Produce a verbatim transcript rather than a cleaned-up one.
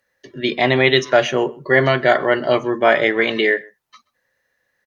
The animated special, Grandma Got Run Over by a Reindeer!